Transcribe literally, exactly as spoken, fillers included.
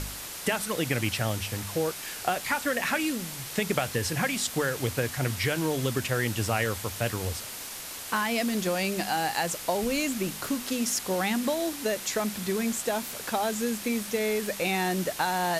definitely going to be challenged in court. Uh, Catherine, how do you think about this, and how do you square it with a kind of general libertarian desire for federalism? I am enjoying, uh, as always, the kooky scramble that Trump doing stuff causes these days. And uh,